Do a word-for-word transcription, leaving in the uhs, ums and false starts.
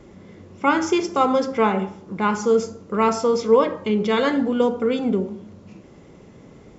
Francis Thomas Drive Russels Russels Road and Jalan Buloh Perindu